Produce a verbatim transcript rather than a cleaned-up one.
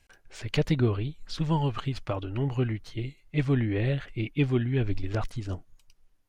Ces catégories, souvent reprises par de nombreux luthiers, évoluèrent et évoluent avec les artisans.